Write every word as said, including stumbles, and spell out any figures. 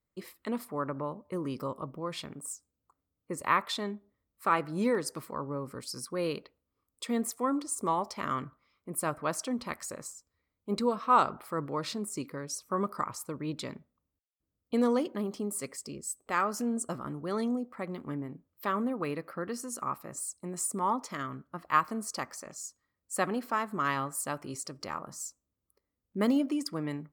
safe and affordable illegal abortions. His action, five years before Roe versus Wade, transformed a small town in southwestern Texas into a hub for abortion seekers from across the region. In the late nineteen sixties, thousands of unwillingly pregnant women found their way to Curtis's office in the small town of Athens, Texas, seventy-five miles southeast of Dallas. Many of these women